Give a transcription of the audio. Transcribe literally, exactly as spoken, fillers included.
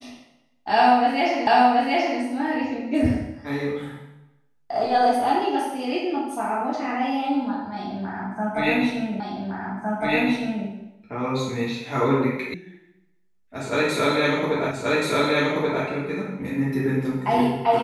اه بس هي عشان اه بس هي عشان اسمها رخم كده. ايوه. يلا اسألني، بس يا ريت ما تصعبهاش عليا يعني، ما ما ما ما تنتقمش ماشي. مني، ما تنتقمش مني. خلاص ماشي، هقول لك. اسالك سؤال ليه علاقه بالاكل اسالك سؤال ليه علاقه بالاكل وكده، بما ان انت بنت ممكن اي تقولي.